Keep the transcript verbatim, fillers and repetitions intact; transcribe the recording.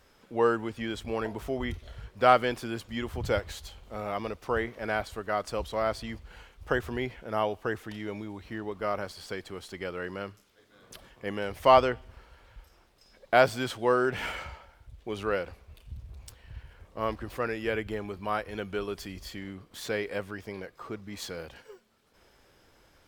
word with you this morning. Before we dive into this beautiful text, uh, I'm going to pray and ask for God's help. So I ask you, pray for me, and I will pray for you, and we will hear what God has to say to us together. Amen. Amen. Amen. Father, as this word was read, I'm confronted yet again with my inability to say everything that could be said.